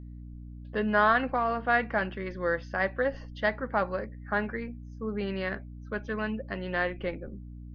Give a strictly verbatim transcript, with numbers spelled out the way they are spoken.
The non-qualified countries were Cyprus, Czech Republic, Hungary, Slovenia, Switzerland, and United Kingdom.